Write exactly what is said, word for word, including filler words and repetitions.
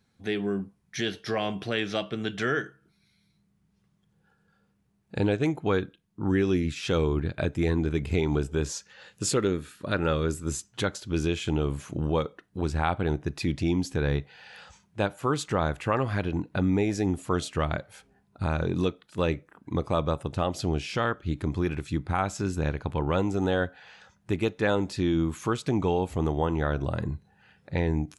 They were just drawing plays up in the dirt. And I think what really showed at the end of the game was this, this sort of, I don't know, is this juxtaposition of what was happening with the two teams today. That first drive, Toronto had an amazing first drive. Uh, it looked like McLeod Bethel-Thompson was sharp. He completed a few passes. They had a couple of runs in there. They get down to first and goal from the one-yard line. And